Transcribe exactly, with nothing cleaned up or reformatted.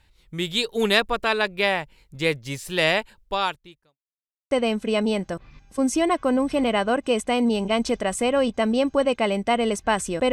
मिगी हुनै पता लग्गा ऐ जे जिसलै Bharti de enfriamiento. Funciona con un generador que está en mi enganche trasero y también puede calentar el espacio.